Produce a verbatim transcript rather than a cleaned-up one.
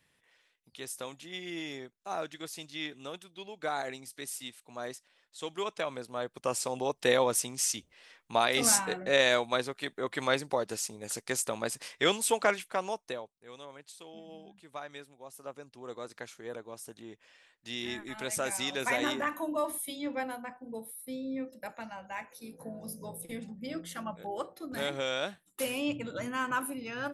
Em questão de, ah, eu digo assim, de não do do lugar em específico, mas sobre o hotel mesmo, a reputação do hotel assim em si. Mas Claro. é, é, mas é o que é o que mais importa assim nessa questão. Mas eu não sou um cara de ficar no hotel. Eu normalmente sou o Uhum. que vai mesmo, gosta da aventura, gosta de cachoeira, gosta de, de ir Ah, para essas legal. ilhas Vai aí. nadar com golfinho, vai nadar com golfinho, que dá para nadar aqui com os golfinhos do rio, que chama boto, né? Aham. Tem na Navilhã